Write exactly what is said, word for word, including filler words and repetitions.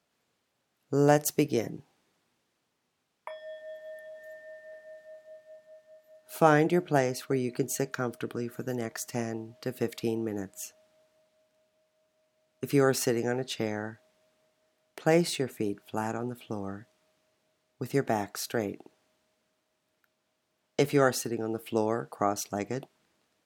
Let's begin. Find your place where you can sit comfortably for the next ten to fifteen minutes. If you are sitting on a chair, place your feet flat on the floor with your back straight. If you are sitting on the floor cross-legged,